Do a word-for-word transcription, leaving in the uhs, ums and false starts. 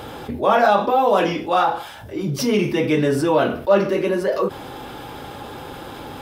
Wale ambao wali wa je ilitengenezewa walitengeneza